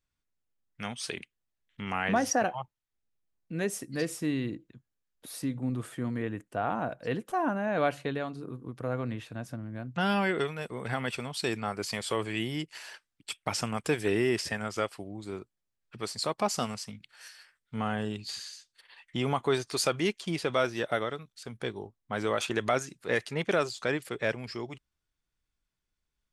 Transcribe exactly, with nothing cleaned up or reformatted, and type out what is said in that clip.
Não sei. Mas Mas, será, nesse, nesse segundo filme ele tá? Ele tá, né? Eu acho que ele é um dos, o protagonista, né? Se eu não me engano. não, eu, eu ne- eu realmente eu não sei nada, assim, eu só vi, tipo, passando na T V, cenas avulsas, tipo assim, só passando, assim, mas... E uma coisa, tu sabia que isso é baseado, agora você me pegou, mas eu acho que ele é base, é que nem Piratas do Caribe, foi- era um jogo